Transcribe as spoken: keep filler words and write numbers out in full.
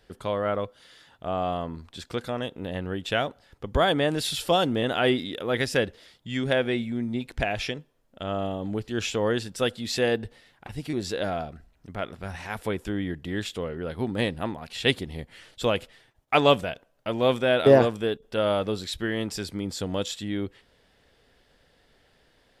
of Colorado. Um, just click on it and, and reach out. But Brian, man, this was fun, man. I like I said, you have a unique passion um, with your stories. It's like you said. I think it was uh, about about halfway through your deer story. You're like, oh man, I'm like shaking here. So like, I love that. I love that. Yeah. I love that uh, those experiences mean so much to you.